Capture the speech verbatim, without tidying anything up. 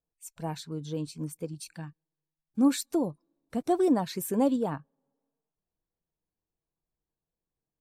— спрашивают женщины старичка. «Ну что, каковы наши сыновья?»